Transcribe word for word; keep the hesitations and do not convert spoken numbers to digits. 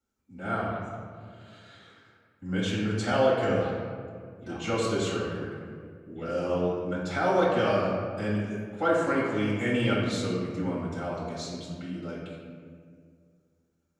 Now, you mentioned Metallica, the Yeah. Justice record. Well, Metallica, and quite frankly, any episode we do on Metallica seems to be like